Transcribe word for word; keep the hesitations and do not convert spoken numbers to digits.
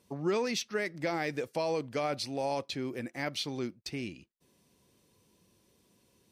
a really strict guy that followed God's law to an absolute T.